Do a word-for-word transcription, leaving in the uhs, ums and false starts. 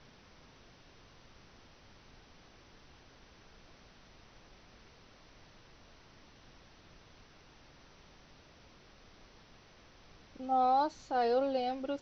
Nossa, eu lembro